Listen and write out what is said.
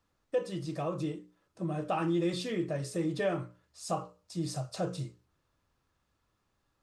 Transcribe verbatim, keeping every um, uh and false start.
一至至九節，同埋但以理書第四章十至十七節。